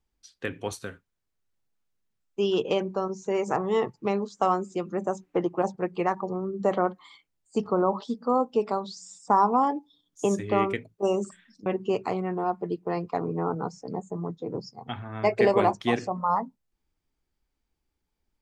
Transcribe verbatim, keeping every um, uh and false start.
del póster. Sí, entonces a mí me, me gustaban siempre estas películas porque era como un terror psicológico que causaban. Sí, que, Entonces, ver que hay una nueva película en camino, no sé, me hace mucha ilusión. Ya ajá, que que luego las cualquier, paso mal.